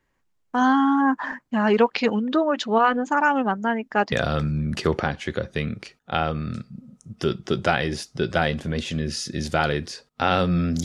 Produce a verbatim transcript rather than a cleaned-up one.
아, 야, 이렇게 운동을 좋아하는 사람을 만나니까 되게, Um, Kilpatrick, I think. Um, that that that is that that information is is valid. Um,